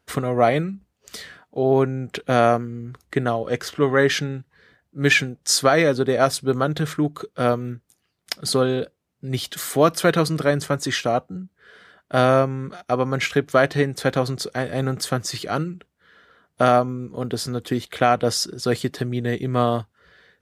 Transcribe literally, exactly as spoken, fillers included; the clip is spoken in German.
von Orion. Und ähm, genau, Exploration Mission zwei, also der erste bemannte Flug, ähm, soll nicht vor zwanzig dreiundzwanzig starten, ähm, aber man strebt weiterhin zwanzig einundzwanzig an. Ähm, und es ist natürlich klar, dass solche Termine immer